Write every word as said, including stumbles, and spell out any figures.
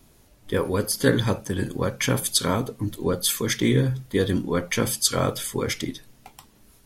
Der Ortsteil hat einen Ortschaftsrat und Ortsvorsteher, der dem Ortschaftsrat vorsteht.